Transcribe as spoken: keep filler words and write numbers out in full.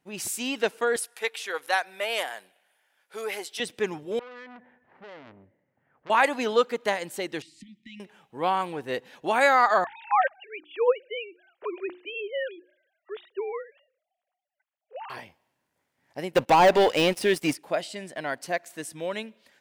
we see the first picture of that man who has just been worn thin. Why do we look at that and say there's something wrong with it? Why are our hearts rejoicing when we see him restored? Why? I think the Bible answers these questions in our text this morning